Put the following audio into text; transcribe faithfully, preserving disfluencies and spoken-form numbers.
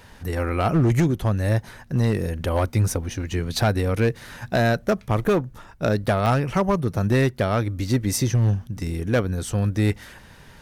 되어라 루주고 돈에 네 자와팅 서부슈지 차되어래 딱 바르가 자가 하고도 단데 자가 비제비시 좀디 레븐에 손디